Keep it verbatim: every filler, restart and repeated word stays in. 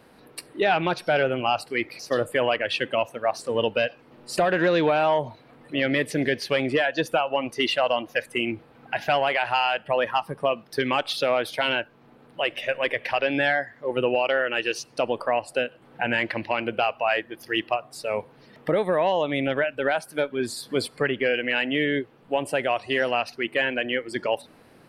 Yeah, much better than last week. Sort of feel like I shook off the rust a little bit. Started really well, you know, made some good swings. Yeah, just that one tee shot on fifteen. I felt like I had probably half a club too much, so I was trying to like hit like a cut in there over the water, and I just double crossed it and then compounded that by the three putt. So, but overall, I mean, the, re- the rest of it was was pretty good. I mean, I knew once I got here last weekend, I knew it was a golf